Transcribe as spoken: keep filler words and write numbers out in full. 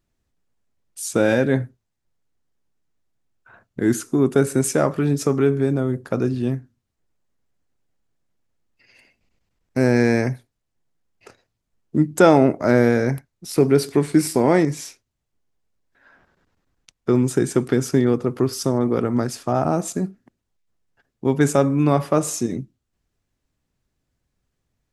Sério, eu escuto, é essencial pra gente sobreviver, né, cada dia. É, então, é, sobre as profissões, eu não sei se eu penso em outra profissão agora mais fácil. Vou pensar numa facinho.